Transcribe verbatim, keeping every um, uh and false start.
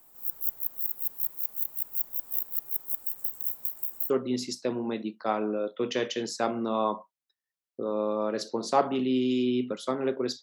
din sistemul medical, tot ceea ce înseamnă uh, responsabilii, persoanele cu responsabilitate,